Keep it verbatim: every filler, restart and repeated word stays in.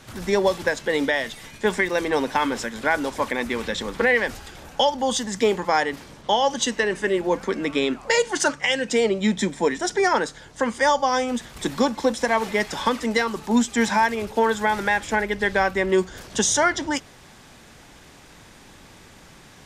the deal was with that spinning badge. Feel free to let me know in the comment section, because I have no fucking idea what that shit was. But anyway, all the bullshit this game provided, all the shit that Infinity Ward put in the game, made for some entertaining YouTube footage. Let's be honest. From fail volumes, to good clips that I would get, to hunting down the boosters, hiding in corners around the maps trying to get their goddamn new, to surgically